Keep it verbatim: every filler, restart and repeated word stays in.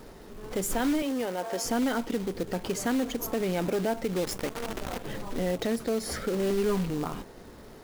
Te same imiona, te same atrybuty, takie same przedstawienia, brodaty gostek, często z Lohima.